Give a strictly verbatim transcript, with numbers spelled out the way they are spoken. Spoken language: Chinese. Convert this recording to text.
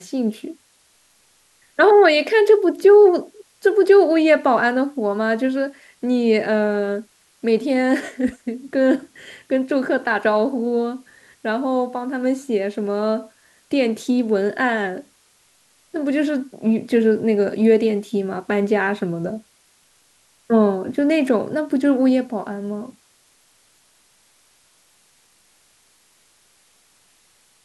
兴趣。然后我一看，这不就这不就物业保安的活吗？就是你呃每天跟跟住客打招呼，然后帮他们写什么电梯文案，那不就是约就是那个约电梯吗？搬家什么的。嗯，就那种，那不就是物业保安吗？